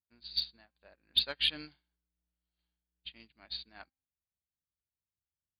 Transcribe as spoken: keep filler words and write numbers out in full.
snap that intersection, change my snap